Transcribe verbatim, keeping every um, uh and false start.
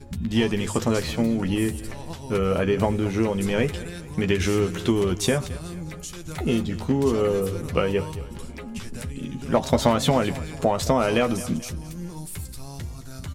liés à des microtransactions ou liés euh, à des ventes de jeux en numérique, mais des jeux plutôt euh, tiers. Et du coup, euh, bah, y a... leur transformation, elle, pour l'instant, elle a l'air de